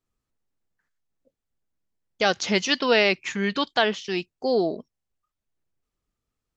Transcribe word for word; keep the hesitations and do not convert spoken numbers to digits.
야, 제주도에 귤도 딸 수 있고,